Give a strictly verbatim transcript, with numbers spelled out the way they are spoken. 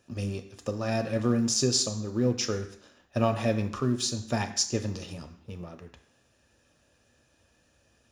me if the lad ever insists on the real truth and on having proofs and facts given to him, he muttered.